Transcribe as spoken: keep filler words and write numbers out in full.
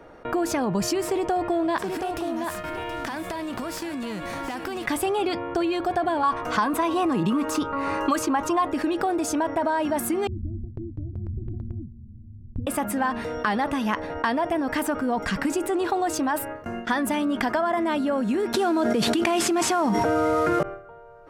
講師を募集する投稿が溢れています。簡単に高収入、楽に稼げるという言葉は犯罪への入り口。もし間違って踏み込んでしまった場合はすぐに警察はあなたやあなたの家族を確実に保護します。犯罪に関わらないよう勇気を持って引き返しましょう。